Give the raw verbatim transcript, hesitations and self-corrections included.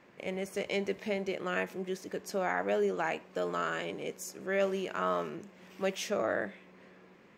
and it's an independent line from Juicy Couture. I really like the line. It's really um mature.